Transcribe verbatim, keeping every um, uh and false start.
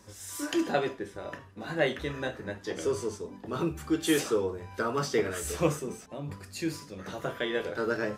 すぐ食べてさ、まだいけんなってなっちゃうから。そうそうそう、満腹中枢をね騙していかないと。そうそうそう、満腹中枢との戦いだから。戦い。